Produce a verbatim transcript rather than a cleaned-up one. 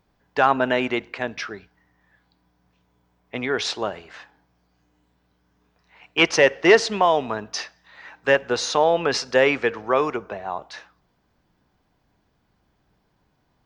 dominated country, and you're a slave. It's at this moment that the psalmist David wrote about